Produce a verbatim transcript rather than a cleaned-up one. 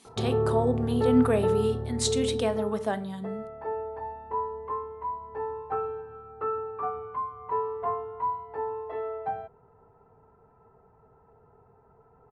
Take cold meat and gravy and stew together with onion.